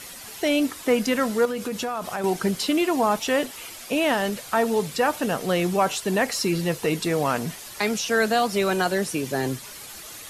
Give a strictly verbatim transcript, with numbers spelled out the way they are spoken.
think they did a really good job. I will continue to watch it, and I will definitely watch the next season if they do one. I'm sure they'll do another season.